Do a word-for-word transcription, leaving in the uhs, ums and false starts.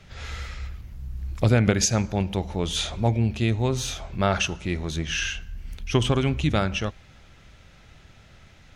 az emberi szempontokhoz, magunkéhoz, másokéhoz is. Sokszor vagyunk kíváncsiak.